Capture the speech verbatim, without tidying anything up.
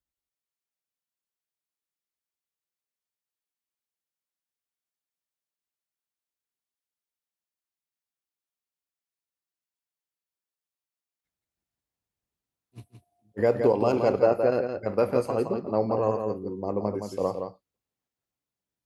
بجد والله الغردقة فيها الغردقة فيها صعيدة، أنا أول مرة أعرف المعلومة دي الصراحة.